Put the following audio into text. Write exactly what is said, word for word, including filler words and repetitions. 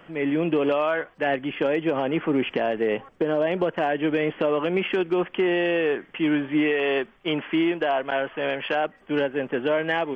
میلیون دلار در گیشه‌های جهانی فروش کرده. بنابراین با توجه به این سابقه میشد گفت که پیروزی این فیلم در مراسم امشب دور از انتظار نبود.